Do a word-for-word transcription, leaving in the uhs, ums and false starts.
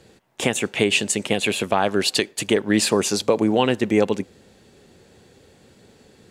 cancer patients and cancer survivors to, to get resources, but we wanted to be able to